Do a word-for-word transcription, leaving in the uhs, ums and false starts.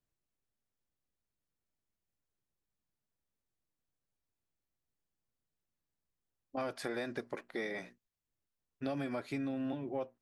Ah, excelente, porque no me imagino un muy,